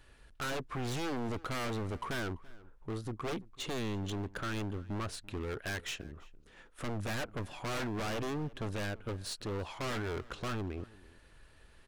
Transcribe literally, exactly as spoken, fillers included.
I presume the cause of the cramp was the great change in the kind of muscular action, from that of hard riding to that of still harder climbing.